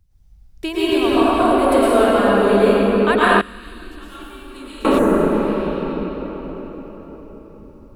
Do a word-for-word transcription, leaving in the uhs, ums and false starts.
তিনি